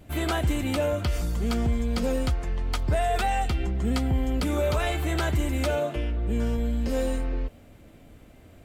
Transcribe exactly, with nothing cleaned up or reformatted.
The material, mm, yeah. Baby, mm, you a wifey material. Mm.